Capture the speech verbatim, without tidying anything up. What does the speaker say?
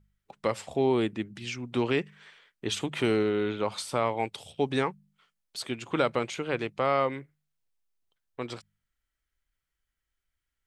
coupe afro et des bijoux dorés. Et je trouve que genre ça rend trop bien parce que du coup la peinture elle est pas comment dire,